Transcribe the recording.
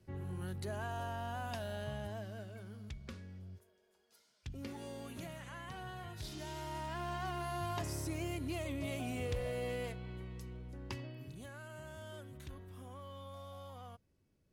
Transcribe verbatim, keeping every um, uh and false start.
我也爱相信年月。